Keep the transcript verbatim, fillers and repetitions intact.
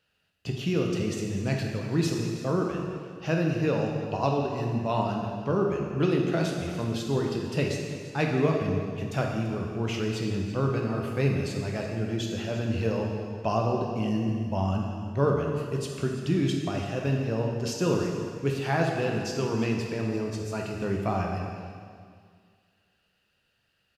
tequila tasting in Mexico, and recently bourbon. Heaven Hill Bottled in Bond Bourbon really impressed me from the story to the taste. I grew up in Kentucky where horse racing and bourbon are famous, and I got introduced to Heaven Hill Bottled in Bond Bourbon. It's produced by Heaven Hill Distillery, which has been and still remains family owned since nineteen thirty-five.